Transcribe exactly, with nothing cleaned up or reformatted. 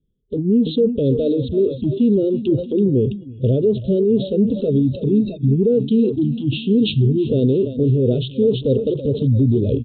उन्नीस सौ पैंतालीस में इसी नाम की फिल्म में राजस्थानी संत कवयित्री मीरा की उनकी शीर्ष भूमिका ने उन्हें राष्ट्रीय स्तर पर प्रसिद्धि दिलाई।